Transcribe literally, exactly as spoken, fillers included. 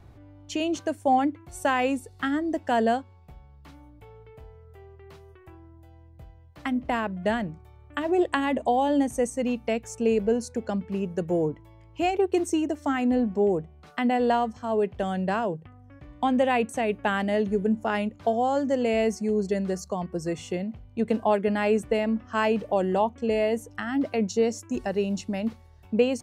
Change the font, size and the color and tap Done. I will add all necessary text labels to complete the board. Here you can see the final board and I love how it turned out. On the right side panel, you will find all the layers used in this composition. You can organize them, hide or lock layers and adjust the arrangement based